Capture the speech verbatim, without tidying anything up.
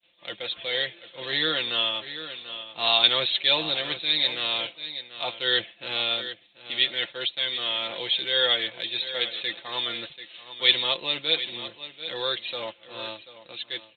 our best player over here, and uh, uh, I know his skills and everything. And uh, after uh, he beat me the first time, uh, Osha there, I, I just tried to stay calm and wait him out a little bit, and it worked. So uh, that was good.